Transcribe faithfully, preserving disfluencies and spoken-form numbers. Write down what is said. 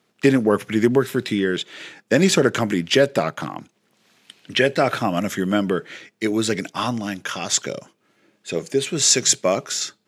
Didn't work, but he did work for two years. Then he started a company, Jet dot com. Jet dot com, I don't know if you remember, it was like an online Costco. So if this was six bucks,